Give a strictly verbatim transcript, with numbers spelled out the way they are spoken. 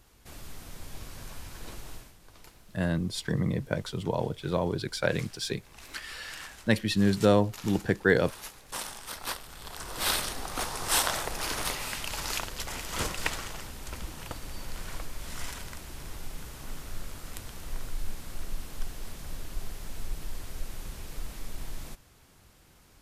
and streaming Apex as well, which is always exciting to see. Next piece of news, though, little pick rate up.